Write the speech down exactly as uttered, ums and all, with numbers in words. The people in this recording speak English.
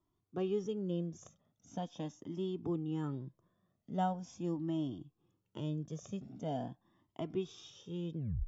by using names such as Lee Boon Yang, Lau Siew Mei, and Jacintha Abisheganaden.